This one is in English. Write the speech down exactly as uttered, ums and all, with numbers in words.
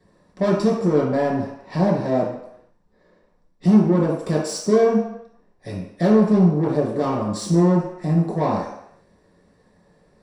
particular man had had, he would have kept still, and everything would have gone on smooth and quiet.